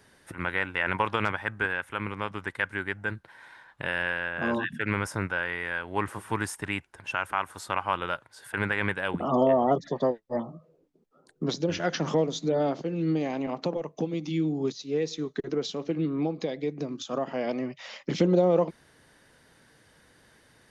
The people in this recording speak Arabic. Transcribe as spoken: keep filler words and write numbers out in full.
في المجال يعني. برضه انا بحب افلام ليوناردو دي كابريو جدا. آه زي اه فيلم مثلا ده وولف اوف فول ستريت، مش عارف عارفه الصراحة ولا لا، بس الفيلم ده جامد قوي. اه عارفه طبعا. بس ده مش اكشن خالص، ده فيلم يعني يعتبر كوميدي وسياسي وكده، بس هو فيلم ممتع جدا بصراحة يعني. الفيلم ده رغم